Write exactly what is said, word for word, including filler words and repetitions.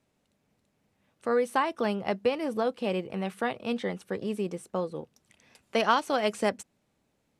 For recycling, a bin is located in the front entrance for easy disposal. They also accept